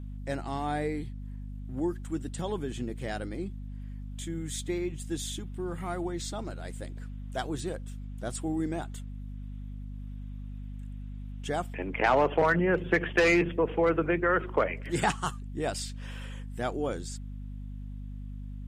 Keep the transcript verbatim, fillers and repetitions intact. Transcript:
and I worked with the Television Academy to stage the Superhighway Summit, I think. That was it. That's where we met. Jeff? In California, six days before the big earthquake. Yeah, yes, that was.